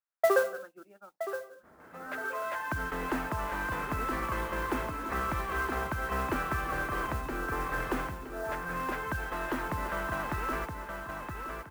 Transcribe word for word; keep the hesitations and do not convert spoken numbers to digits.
en la majoria dels casos.